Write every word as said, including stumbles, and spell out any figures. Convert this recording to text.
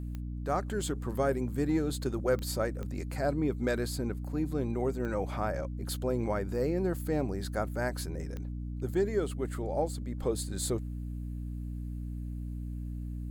Doctors are providing videos to the website of the Academy of Medicine of Cleveland, Northern Ohio, explaining why they and their families got vaccinated. The videos, which will also be posted to social